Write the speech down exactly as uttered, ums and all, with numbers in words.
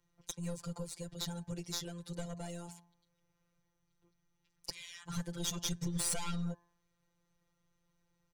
יואב קרקובסקי, הפרשן הפוליטי שלנו, תודה רבה יואב. אחת הדרישות שפורסם